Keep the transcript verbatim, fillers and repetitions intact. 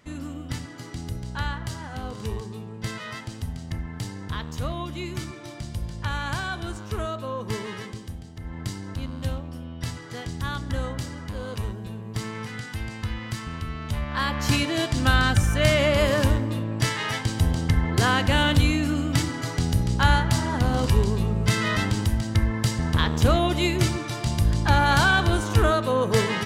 Cheated myself like I knew I would. I told you I was trouble.